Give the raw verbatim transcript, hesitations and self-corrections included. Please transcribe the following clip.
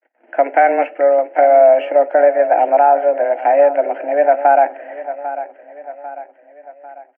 کمپاین موږ شروع کړی دی د امراضو د وقایې د مخنیوي لپاره